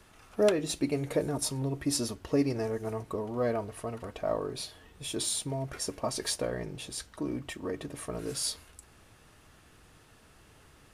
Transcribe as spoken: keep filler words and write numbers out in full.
Alright, I just began cutting out some little pieces of plating that are going to go right on the front of our towers. It's just a small piece of plastic styrene that's just glued to right to the front of this.